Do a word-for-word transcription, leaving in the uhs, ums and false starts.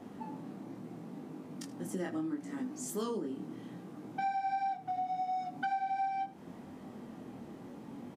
Let's do that one more time. Slowly.